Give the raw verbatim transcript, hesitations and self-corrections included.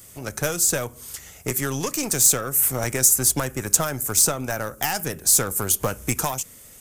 on the coast. So if you're looking to surf, I guess this might be the time for some that are avid surfers, but be cautious.